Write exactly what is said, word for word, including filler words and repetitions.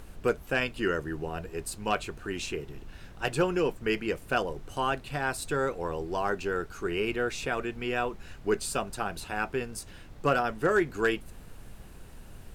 But thank you, everyone. It's much appreciated. I don't know if maybe a fellow podcaster or a larger creator shouted me out, which sometimes happens, but I'm very grateful.